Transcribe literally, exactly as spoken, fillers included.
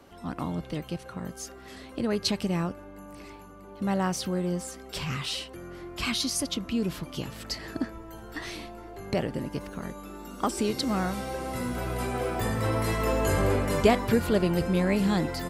on all of their gift cards. Anyway, check it out. And my last word is cash. Cash is such a beautiful gift. Better than a gift card. I'll see you tomorrow. Debt Proof Living with Mary Hunt.